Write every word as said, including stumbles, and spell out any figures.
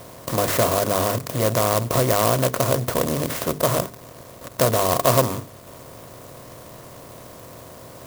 श्मशानात् यदा भयानकः ध्वनिः श्रुतः तदा अहं